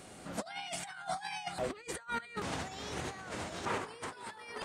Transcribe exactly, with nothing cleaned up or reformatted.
Please don't leave! Please don't leave!